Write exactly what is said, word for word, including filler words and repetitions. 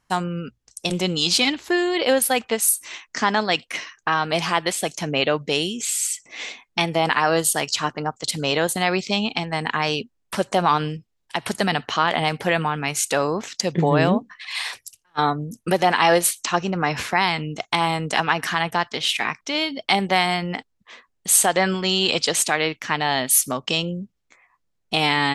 some Indonesian food. It was like this kind of like um it had this like tomato base, and then I was like chopping up the tomatoes and everything, and then I put them on I put them in a pot and I put them on my stove to boil. Hmm. Um, but then I was talking to my friend and um, I kind of got distracted, and then suddenly it just started kind of smoking,